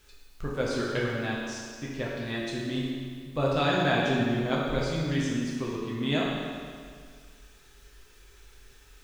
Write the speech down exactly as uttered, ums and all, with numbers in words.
Professor Aronnax, the captain answered me, but I imagine you have pressing reasons for looking me up.